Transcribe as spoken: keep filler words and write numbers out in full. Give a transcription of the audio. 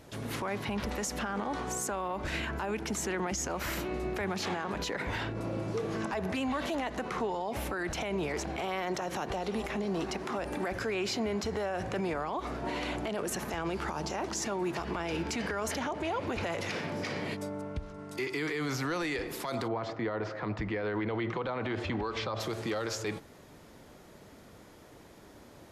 Before I painted this panel, so I would consider myself very much an amateur. I've been working at the pool for ten years, and I thought that'd be kind of neat to put recreation into the, the mural, and it was a family project, so we got my two girls to help me out with it. It, it, it was really fun to watch the artists come together. We know we'd go down and do a few workshops with the artists. They'd